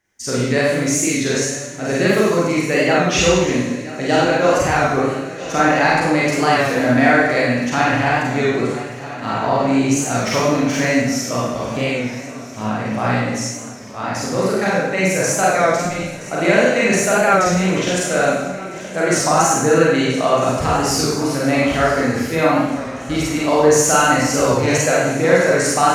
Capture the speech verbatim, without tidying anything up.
So you definitely see just uh, the difficulties that young children, uh, young adults have with trying to acclimate to life in America and trying to have to deal with uh, all these uh, troubling trends of, of gang uh, and violence. Uh, so those are kind of things that stuck out to me. Uh, the other thing that stuck out to me was just uh, the responsibility of uh, Talisu, who's the main character in the film. He's the oldest son, and so he has that, he bears the responsibility